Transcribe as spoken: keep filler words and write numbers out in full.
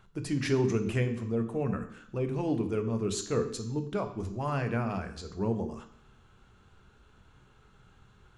The two children came from their corner, laid hold of their mother's skirts, and looked up with wide eyes at Romola.